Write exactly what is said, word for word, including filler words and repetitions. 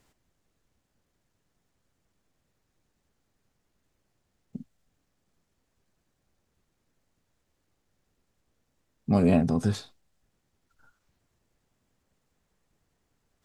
Muy bien, entonces.